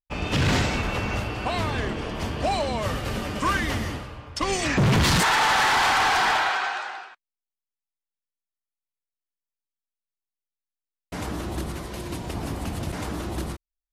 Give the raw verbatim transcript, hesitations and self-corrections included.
Five, four, three, two.